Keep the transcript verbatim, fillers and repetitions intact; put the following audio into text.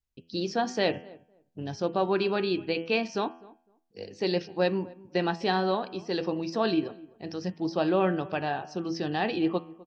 quiso hacer una sopa boriborí de queso, eh, se le fue demasiado y se le fue muy sólido. Entonces puso al horno para solucionar y dijo